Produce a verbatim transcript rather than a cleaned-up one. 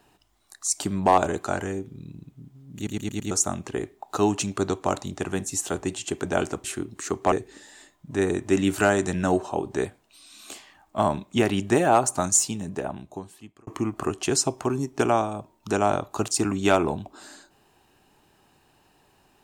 schimbare care e, e, e asta între coaching pe de-o parte, intervenții strategice pe de altă și, și o parte de, de livrare de know-how de. Um, iar ideea asta în sine de a-mi construi propriul proces a pornit de la, de la cărțile lui Yalom.